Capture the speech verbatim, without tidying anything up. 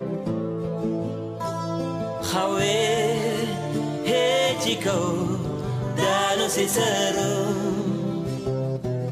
Hawe he jiko danu si seru